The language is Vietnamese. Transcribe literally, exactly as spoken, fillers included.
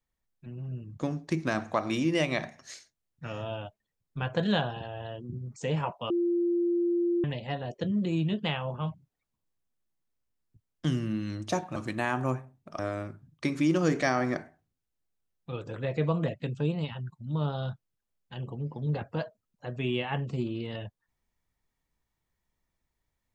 Ừm. Cũng thích làm quản lý đấy anh ạ. Ờ, mà tính là sẽ học ở này hay là tính đi nước nào không? Ừm, chắc ở Việt Nam thôi. Ờ, kinh phí nó hơi cao anh ạ. Ừ, thực ra cái vấn đề kinh phí này anh cũng ờ, anh cũng cũng gặp á, tại vì anh thì ờ,